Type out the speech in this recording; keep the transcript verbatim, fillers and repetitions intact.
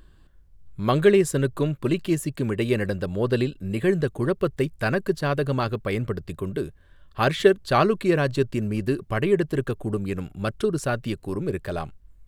மங்களேசனுக்கும் புலிகேசிக்கும் இடையே நடந்த மோதலில் நிகழ்ந்த குழப்பத்தைத் தனக்குச் சாதகமாகப் பயன்படுத்திக் கொண்டு ஹர்ஷர் சாளுக்கிய ராஜ்யத்தின் மீது படையெடுத்திருக்கக்கூடும் எனும் மற்றொரு சாத்தியக்கூறும் இருக்கலாம்.